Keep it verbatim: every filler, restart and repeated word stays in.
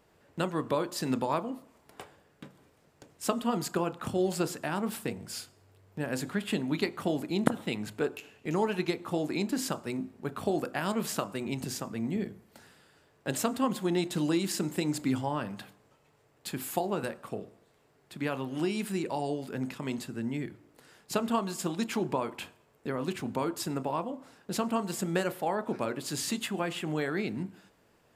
Number of boats in the Bible. Sometimes God calls us out of things. You know, as a Christian, we get called into things, but in order to get called into something, we're called out of something into something new. And sometimes we need to leave some things behind to follow that call, to be able to leave the old and come into the new. Sometimes it's a literal boat. There are literal boats in the Bible. And sometimes it's a metaphorical boat. It's a situation we're in